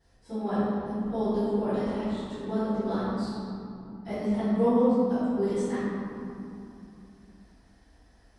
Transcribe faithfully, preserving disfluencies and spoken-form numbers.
Someone had pulled the cord attached to one of the blinds, and it had rolled up with a snap.